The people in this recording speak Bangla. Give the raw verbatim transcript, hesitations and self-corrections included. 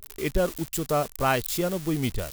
এটার উচ্চতা প্রায় ছিয়ানব্বই মিটার।